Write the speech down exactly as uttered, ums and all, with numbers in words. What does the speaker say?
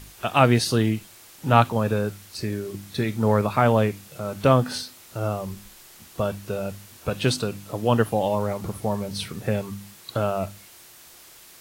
obviously not going to to, to ignore the highlight uh, dunks, um, but uh, but just a, a wonderful all-around performance from him. Uh,